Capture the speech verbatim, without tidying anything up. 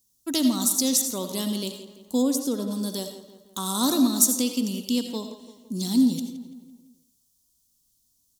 യുടെ മാസ്റ്റേഴ്സ് പ്രോഗ്രാമിലെ കോഴ്സ് തുടങ്ങുന്നത് ആറ് മാസത്തേക്ക് നീട്ടിയപ്പോൾ ഞാൻ ഞെട്ടി.